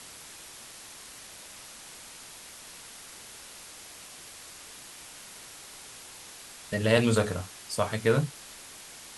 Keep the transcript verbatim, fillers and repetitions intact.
اللي هي المذاكرة صح كده؟